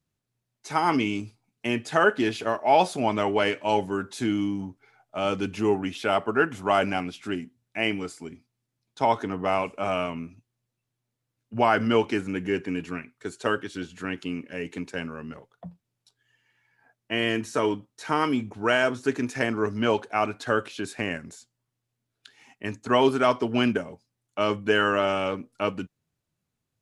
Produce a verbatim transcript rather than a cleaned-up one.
Tommy and Turkish are also on their way over to uh, the jewelry shop, or they're just riding down the street aimlessly, talking about um, why milk isn't a good thing to drink, because Turkish is drinking a container of milk. And so Tommy grabs the container of milk out of Turkish's hands and throws it out the window of their uh, of the